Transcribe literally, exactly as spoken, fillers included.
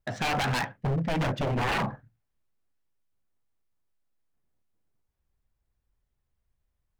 Tại sao bạn lại trúng cái lập trường đó?